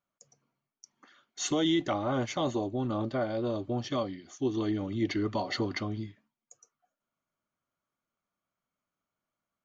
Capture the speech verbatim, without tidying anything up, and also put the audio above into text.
所以档案上锁功能带来的功效与副作用一直饱受争议。